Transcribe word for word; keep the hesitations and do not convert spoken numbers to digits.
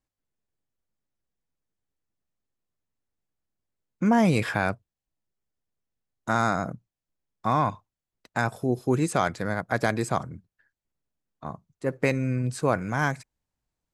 ไม่ครับอ่าอ๋ออ่าครูครูที่สอนใช่ไหมครับอาจารย์ที่สอนอ๋อจะเป็นส่วนมาก